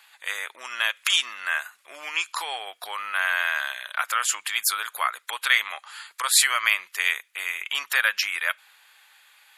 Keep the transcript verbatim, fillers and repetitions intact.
eh, un PIN unico con, eh, attraverso l'utilizzo del quale potremo prossimamente eh, interagire